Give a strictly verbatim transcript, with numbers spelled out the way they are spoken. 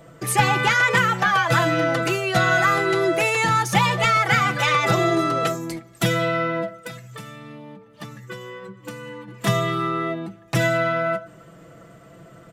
Sekä Napalan violantio sekä räkäruut.